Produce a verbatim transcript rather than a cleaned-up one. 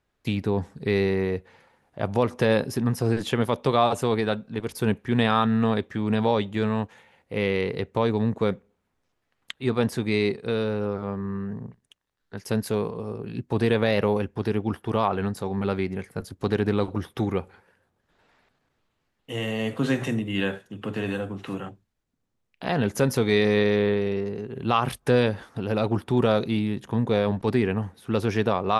Tito e, e a volte, se- non so se ci hai mai fatto caso, che la- le persone più ne hanno e più ne vogliono e, e poi comunque io penso che ehm, nel senso eh, il potere vero è il potere culturale, non so come la vedi, nel senso il potere della cultura. E cosa intendi dire il potere della cultura? Eh, nel senso che l'arte, la la cultura i- comunque è un potere, no? Sulla società.